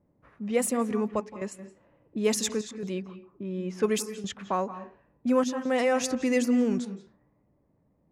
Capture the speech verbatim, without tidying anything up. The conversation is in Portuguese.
viessem a ouvir o meu podcast e estas coisas que eu digo e sobre estes assuntos que falo, iam achar a maior estupidez do mundo.